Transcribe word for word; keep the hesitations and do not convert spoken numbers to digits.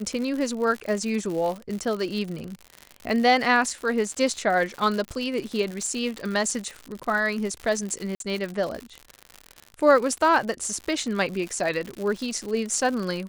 continue his work as usual until the evening, and then asked for his discharge on the plea that he had received a message requiring his presence in his native village. For it was thought that suspicion might be excited were he to leave suddenly